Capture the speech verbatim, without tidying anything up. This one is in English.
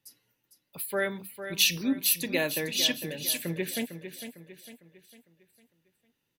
a firm which groups together shipments from different